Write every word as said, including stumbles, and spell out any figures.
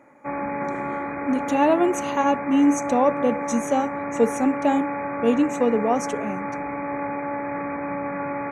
The caravans had been stopped at Giza for some time, waiting for the wars to end.